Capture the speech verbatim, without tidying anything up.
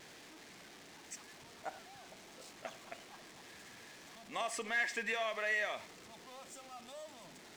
Nosso mestre de obra aí, ó.